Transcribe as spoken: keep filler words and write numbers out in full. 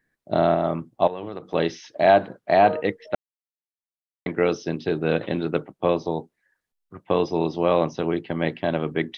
um, all over the place. Add add growth into the into the proposal proposal as well, and so we can make kind of a big